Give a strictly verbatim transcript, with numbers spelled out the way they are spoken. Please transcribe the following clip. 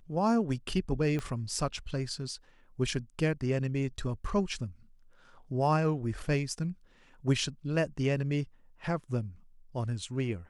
While we keep away from such places, we should get the enemy to approach them. While we face them, we should let the enemy have them on his rear.